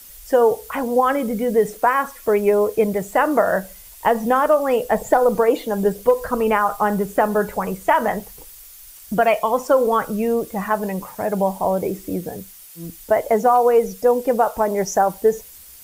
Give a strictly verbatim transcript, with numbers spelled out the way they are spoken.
So I wanted to do this fast for you in December as not only a celebration of this book coming out on December twenty-seventh, but I also want you to have an incredible holiday season. But as always, don't give up on yourself. This